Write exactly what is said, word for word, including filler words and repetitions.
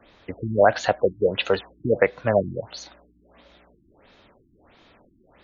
It's a more accepted range for specific millimoles.